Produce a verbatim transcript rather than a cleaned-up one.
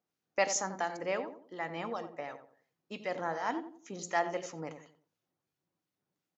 Per Sant Andreu, la neu al peu, i per Nadal fins dalt del fumeral.